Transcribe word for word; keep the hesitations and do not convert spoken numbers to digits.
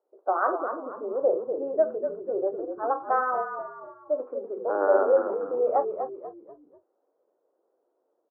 Toán thì chỉ có thể thi được thì chỉ được khá là cao. Thế thì chỉ có thể thi